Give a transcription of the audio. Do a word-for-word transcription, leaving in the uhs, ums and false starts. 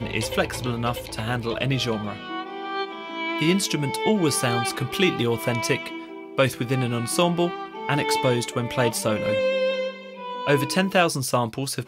is flexible enough to handle any genre. The instrument always sounds completely authentic, both within an ensemble and exposed when played solo. Over ten thousand samples have